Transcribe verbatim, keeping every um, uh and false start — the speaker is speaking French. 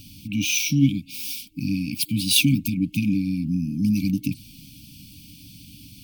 de surexposition à telle ou telle minéralité.